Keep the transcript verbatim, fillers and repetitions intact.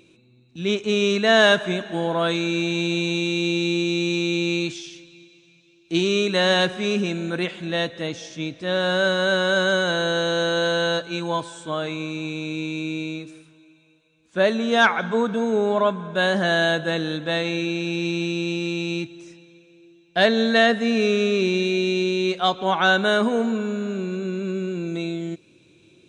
لإيلاف قريش إيلافهم رحلة الشتاء والصيف فليعبدوا رب هذا البيت الذي أطعمهم